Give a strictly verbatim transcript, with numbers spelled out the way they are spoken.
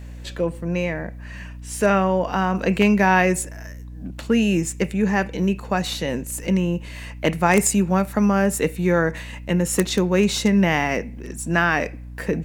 go from there. So um, again, guys, please, if you have any questions, any advice you want from us, if you're in a situation that is not